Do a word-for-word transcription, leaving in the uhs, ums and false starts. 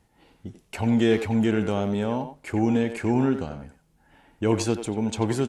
경계에 경계를 더하며 교훈에 교훈을 더하며 여기서 조금 저기서